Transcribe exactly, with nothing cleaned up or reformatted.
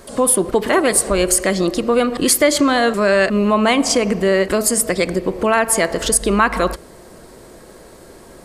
sposób poprawiać swoje wskaźniki, bowiem jesteśmy w momencie, gdy procesy tak jak depopulacja, te wszystkie makro